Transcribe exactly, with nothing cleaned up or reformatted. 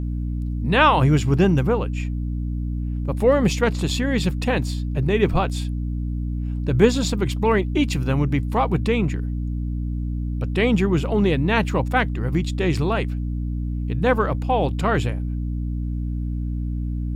Now he was within the village. Before him stretched a series of tents and native huts. The business of exploring each of them would be fraught with danger. But danger was only a natural factor of each day's life. It never appalled Tarzan.